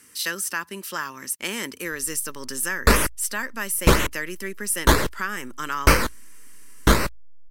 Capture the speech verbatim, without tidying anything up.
show-stopping flowers, and irresistible desserts. Start by saving thirty-three percent with Prime on all